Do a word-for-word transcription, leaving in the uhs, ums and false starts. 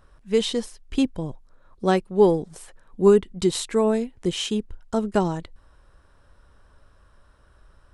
Vicious people, like wolves, would destroy the sheep of God.